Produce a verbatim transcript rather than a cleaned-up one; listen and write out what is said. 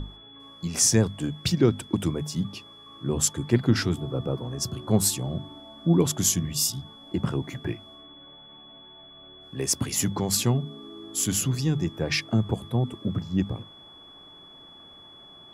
Il sert de pilote automatique lorsque quelque chose ne va pas dans l'esprit conscient ou lorsque celui-ci est préoccupé. L'esprit subconscient se souvient des tâches importantes oubliées par